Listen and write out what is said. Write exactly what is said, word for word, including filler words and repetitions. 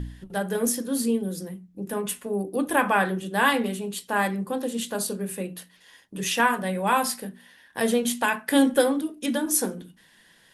da dança e dos hinos, né? Então, tipo, o trabalho de Daime, a gente tá, enquanto a gente tá sob o efeito do chá, da ayahuasca, a gente tá cantando e dançando.